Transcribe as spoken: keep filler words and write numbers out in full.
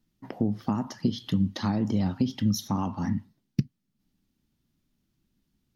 Pro Fahrtrichtung Teil der Richtungsfahrbahn.